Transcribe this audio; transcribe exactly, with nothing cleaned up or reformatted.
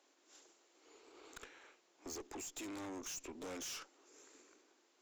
запусти навык что дальше